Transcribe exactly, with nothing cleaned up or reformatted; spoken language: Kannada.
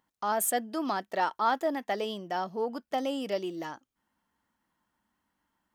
ಆ ಸದ್ದು ಮಾತ್ರ ಆತನ ತಲೆಯಿಂದ ಹೋಗುತ್ತಲೇ ಇರಲಿಲ್ಲ.